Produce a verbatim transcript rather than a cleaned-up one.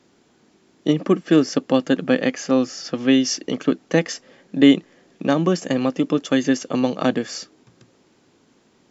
Input fields supported by Excel surveys include text, date, numbers and multiple choices among others.